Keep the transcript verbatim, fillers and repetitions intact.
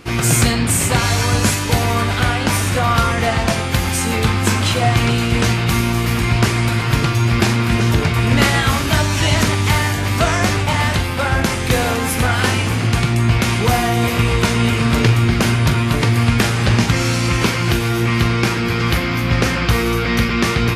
Since I was born, I started to decay. Now nothing ever, ever goes my way.